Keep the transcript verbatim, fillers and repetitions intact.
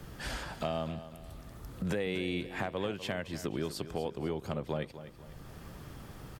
Um, they have a load of charities that we all support, that we all kind of like